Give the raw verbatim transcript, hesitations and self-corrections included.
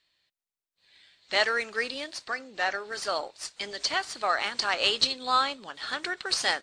Better ingredients bring better results. In the tests of our anti-aging line, one hundred percent